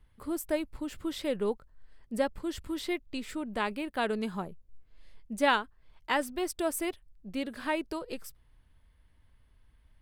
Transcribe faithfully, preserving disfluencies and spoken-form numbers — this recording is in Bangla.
দীর্ঘস্থায়ী ফুসফুসের রোগ, যা ফুসফুসের টিস্যুর দাগের কারণে হয়, যা অ্যাসবেস্টসের দীর্ঘায়িত এক্সপোজারের ফলে হয়।